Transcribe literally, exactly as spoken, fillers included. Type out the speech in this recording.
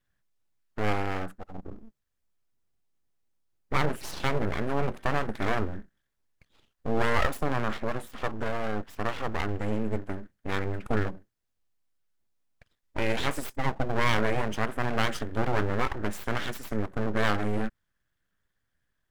ف ما فيش حل لأن هو مقتنع بكلامه. وأصلا أنا حوار الصحاب ده بصراحة بقى مضايقني جدا يعني من كله. آه، حاسس إن هو كله جاي عليا، مش عارف أنا اللي عايش الدور ولا لأ، بس أنا حاسس إن كله جاي عليا.